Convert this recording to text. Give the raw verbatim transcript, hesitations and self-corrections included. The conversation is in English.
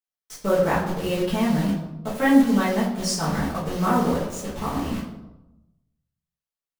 This photograph of Ada Cameron, a friend whom I met this summer up in Marwood, said Pauline.